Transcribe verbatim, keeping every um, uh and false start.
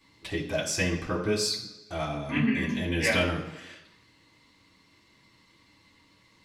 take that same purpose uh, mm-hmm. and, and has yeah. done a